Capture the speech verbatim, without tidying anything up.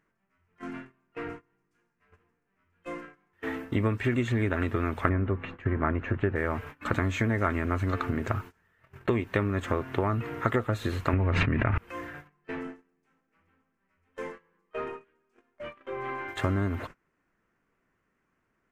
이번 필기실기 난이도는 관연도 기출이 많이 출제되어 가장 쉬운 해가 아니었나 생각합니다. 또 이 때문에 저 또한 합격할 수 있었던 것 같습니다. 저는